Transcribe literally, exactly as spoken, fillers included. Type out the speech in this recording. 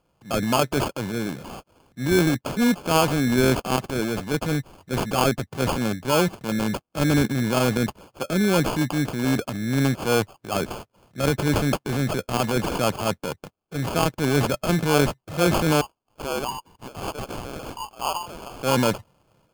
but Marcus Aurelius. Nearly two thousand years after it was written, this guide to personal growth remains eminently relevant to anyone seeking to lead a meaningful life. Meditation isn't the average self-help. In fact, it is the Emperor's personal